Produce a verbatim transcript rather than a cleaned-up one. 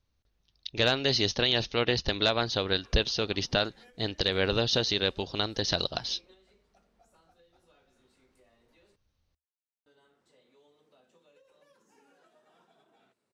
Grandes y extrañas flores temblaban sobre el terso cristal entre verdosas y repugnantes algas.